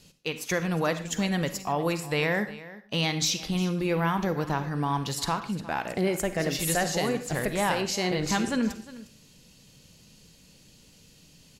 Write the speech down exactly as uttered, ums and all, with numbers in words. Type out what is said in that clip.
it's driven a wedge between them. It's always there. And she can't even be around her without her mom just talking about it. And it's like an so obsession, a fixation. Yeah. It and becomes she, an